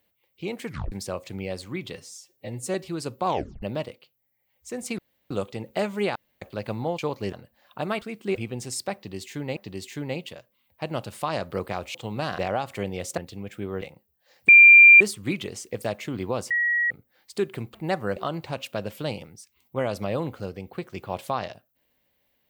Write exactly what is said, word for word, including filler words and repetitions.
He introduced himself to me as Regis, and said he was a bard and a medic. Since he looked in every aspect like a mole shortly done, I might completely have even suspected his true, na- his true nature, had not a fire broke out shortly man thereafter in the establishment in which we were living. This Regis, if that truly was him, stood comp- never untouched by the flames, whereas my own clothing quickly caught fire.